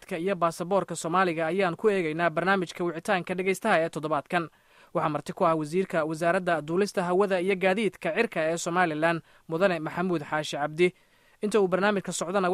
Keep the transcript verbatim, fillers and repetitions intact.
iyo baasaboorka Soomaaliga ayaan ku eegaynaa barnaamijka wicitaanka dhageystaha ee toddobaadkan. waxaa marti ku ah wasiirka wasaaradda duulista hawada iyo gaadiidka cirka ee Somaliland Mudane Maxamuud Xaashi Cabdi. inta uu barnaamijka socdana